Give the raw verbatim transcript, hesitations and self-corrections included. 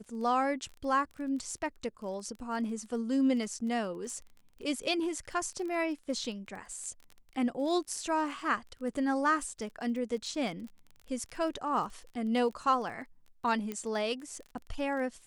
with large black-rimmed spectacles upon his voluminous nose, is in his customary fishing dress, an old straw hat with an elastic under the chin, his coat off and no collar, on his legs a pair of